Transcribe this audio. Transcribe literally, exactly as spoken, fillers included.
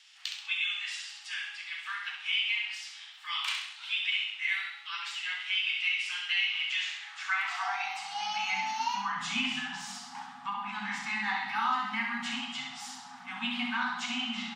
We do this to, to convert the pagans from keeping their, obviously their pagan day Sunday and just transferring it to keeping it for Jesus. But we understand that God never changes, and we cannot change